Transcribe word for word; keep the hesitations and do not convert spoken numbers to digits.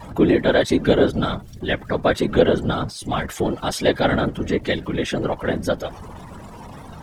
कॅल्क्युलेटराची गरज ना, लॅपटॉपाची गरज ना, स्मार्टफोन असल्या कारणान तुजें कॅल्क्युलेशन रोखडेंच जाता.